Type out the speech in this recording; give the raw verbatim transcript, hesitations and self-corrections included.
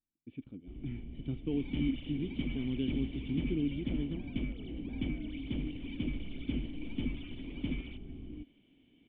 Et c'est très bien. C'est un sport aussi physique, c'est un engagement aussi physique que le rugby par exemple?